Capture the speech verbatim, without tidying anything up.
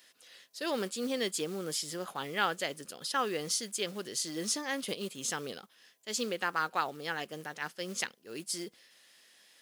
所以我们今天的节目呢，其实会环绕在这种校园事件或者是人身安全议题上面了。在性别大八卦，我们要来跟大家分享有一支